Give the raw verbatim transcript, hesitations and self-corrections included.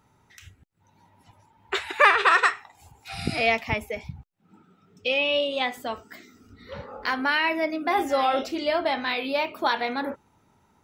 এয়া খাইছে এইয়া চক আমাৰ জানিবা জ্বৰ উঠিলেও বেমাৰীয়ে খোৱা টাইমত